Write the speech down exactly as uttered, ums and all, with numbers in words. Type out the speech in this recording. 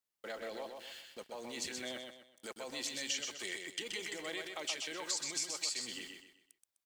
приобрело дополнительные, дополнительные черты. Гегель говорит о четырех смыслах семьи.